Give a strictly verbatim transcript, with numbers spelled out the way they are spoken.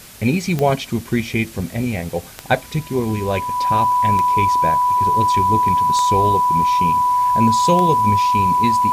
An easy watch to appreciate from any angle. I particularly like the top and the case back because it lets you look into the soul of the machine. And the soul of the machine is the